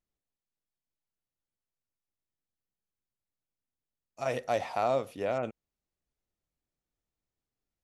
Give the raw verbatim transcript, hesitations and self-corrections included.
I I have, yeah.